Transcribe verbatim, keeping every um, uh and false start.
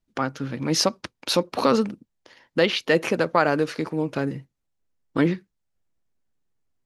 Pato, velho. Mas só, só por causa da estética da parada eu fiquei com vontade. Manja?